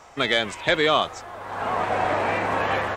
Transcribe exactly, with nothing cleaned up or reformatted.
against heavy odds.